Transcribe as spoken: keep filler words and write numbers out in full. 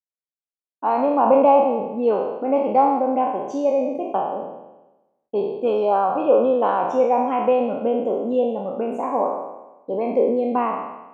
À, nhưng mà bên đây thì nhiều, bên đây thì đông, đâm ra phải chia lên những cái tổ. Thì, thì uh, ví dụ như là chia ra hai bên, một bên tự nhiên là một bên xã hội, thì bên tự nhiên ba.